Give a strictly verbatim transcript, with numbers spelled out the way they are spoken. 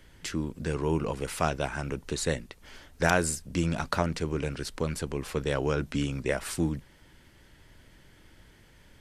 to the role of a father one hundred percent. Thus being accountable and responsible for their well-being, their food,